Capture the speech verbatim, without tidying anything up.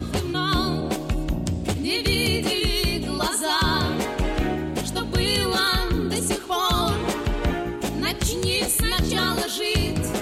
Не видели глаза, что было до сих пор. Начни сначала жить.